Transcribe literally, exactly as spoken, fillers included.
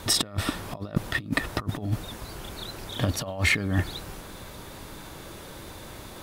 stuff, all that pink, purple, that's all sugar.